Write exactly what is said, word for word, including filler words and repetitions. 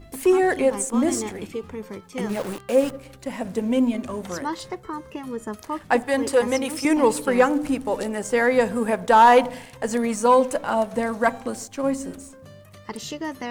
fear its mystery, and yet we ache to have dominion over it. Smash the Pumpkin was a I've been to many funerals for young people in this area who have died as a result of their reckless choices.